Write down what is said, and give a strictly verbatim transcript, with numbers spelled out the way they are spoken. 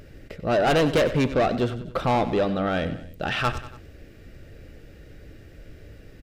Like, I don't get people that just can't be on their own. That have to